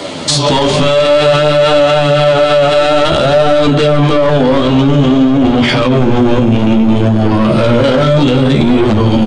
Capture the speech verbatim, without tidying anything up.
اصطفى آدم ونوحا وآل إبراهيم